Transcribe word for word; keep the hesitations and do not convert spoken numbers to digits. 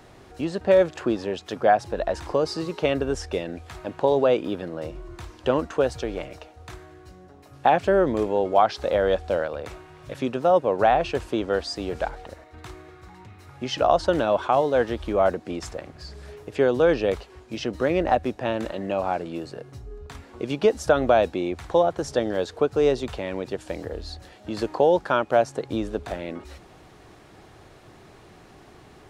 Use a pair of tweezers to grasp it as close as you can to the skin and pull away evenly. Don't twist or yank. After removal, wash the area thoroughly. If you develop a rash or fever, see your doctor. You should also know how allergic you are to bee stings. If you're allergic, you should bring an EpiPen and know how to use it. If you get stung by a bee, pull out the stinger as quickly as you can with your fingers. Use a cold compress to ease the pain.